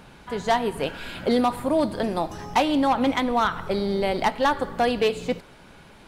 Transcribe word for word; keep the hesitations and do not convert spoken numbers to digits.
الجاهزة المفروض انه اي نوع من انواع الاكلات الطيبة